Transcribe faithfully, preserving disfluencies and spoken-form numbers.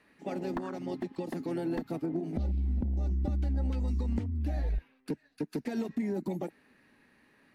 Par de horas moticorsa con el escape boom. No tenemos algo en común. Que, que, que, que lo pide compartir.